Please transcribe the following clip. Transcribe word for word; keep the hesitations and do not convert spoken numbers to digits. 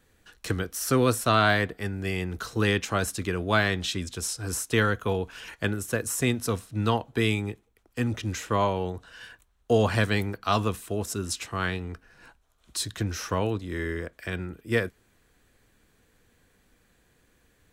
commits suicide, and then Claire tries to get away and she's just hysterical, and it's that sense of not being in control or having other forces trying to control you. And yeah,